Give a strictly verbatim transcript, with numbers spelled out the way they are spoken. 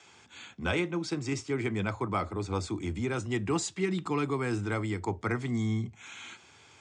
Najednou jsem zjistil, že mě na chodbách Rozhlasu i výrazně dospělí kolegové zdraví jako první.